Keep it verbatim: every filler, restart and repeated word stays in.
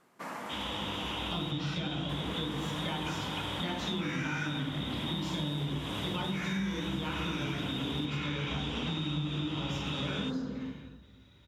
of the show. That's, that's who we're modeling. And so if I do it exactly like